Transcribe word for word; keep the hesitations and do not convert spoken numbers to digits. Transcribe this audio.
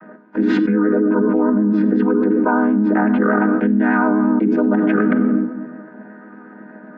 The spirit of performance is what defines Acura, and now it's electric.